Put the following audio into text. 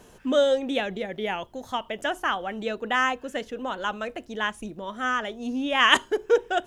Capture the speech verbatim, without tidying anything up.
มึงเดี๋ยวเดี๋ยวเดี๋ยวกูขอเป็นเจ้าสาววันเดียวกูได้กูใส่ชุดหมอลำมั้งแต่กีฬาสีม.ห้าแล้วอีเหี้ย